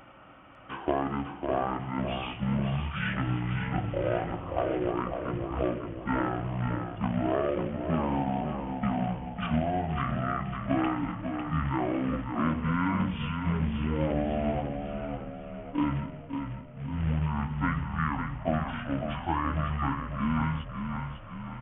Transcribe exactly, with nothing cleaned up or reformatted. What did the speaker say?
try to find a solution on how I can help them throughout their, their journey, but, you know, it is more, and, and when you're thinking of personal training, it is